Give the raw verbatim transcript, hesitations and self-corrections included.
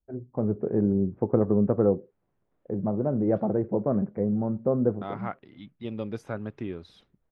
el concepto, el foco de la pregunta, pero es más grande. Y aparte hay fotones, que hay un montón de fotones. Ajá, ¿y, y en dónde están metidos?